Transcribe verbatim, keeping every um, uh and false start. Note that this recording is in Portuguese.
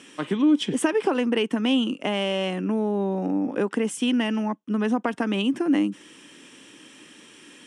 Só que lute. Sabe o que eu lembrei também? É, no, eu cresci, né, no, no mesmo apartamento, né?